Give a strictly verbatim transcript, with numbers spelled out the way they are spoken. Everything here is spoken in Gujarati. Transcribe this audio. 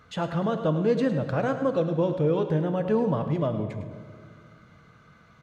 શાખામાં તમને જે નકારાત્મક અનુભવ થયો તેના માટે હું માફી માંગુ છું.